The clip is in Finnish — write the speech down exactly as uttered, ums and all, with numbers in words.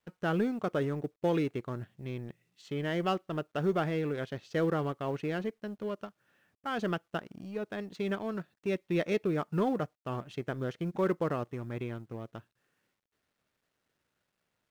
pitää lynkata jonkun poliitikon, niin siinä ei välttämättä hyvä heilu ja se seuraava kausi jää sitten tuota pääsemättä, joten siinä on tiettyjä etuja noudattaa sitä myöskin korporaatiomedian tuota